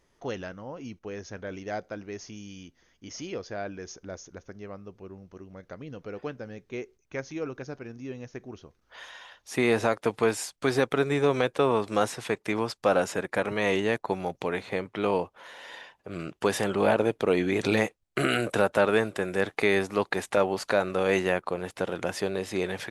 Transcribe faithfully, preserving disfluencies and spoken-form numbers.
cuela, ¿no? Y pues en realidad tal vez sí, y sí, o sea, les, las, la están llevando por un, por un mal camino. Pero cuéntame, ¿qué, qué ha sido lo que has aprendido en este curso? Sí, exacto. Pues, pues he aprendido métodos más efectivos para acercarme a ella, como por ejemplo, mm, pues en lugar de prohibirle, tratar de entender qué es lo que está buscando ella con estas relaciones y en efecto